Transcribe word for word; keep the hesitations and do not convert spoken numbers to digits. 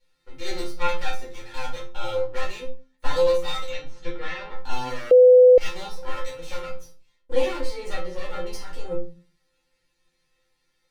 the Gay Roots Podcast, if you haven't already, follow us on Instagram. Our handles are in the show notes. Later on today's episode, I'll be talking with